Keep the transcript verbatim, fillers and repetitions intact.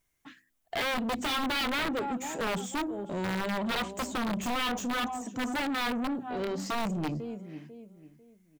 Evet, bir tane daha var da üç olsun. Ee, hafta sonu, cuma, cumartesi, pazar her gün e, şey izleyeyim.